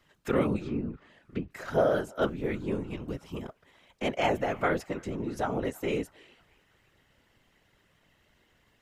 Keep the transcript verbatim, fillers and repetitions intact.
through you because of your union with him. And as that verse continues on, it says,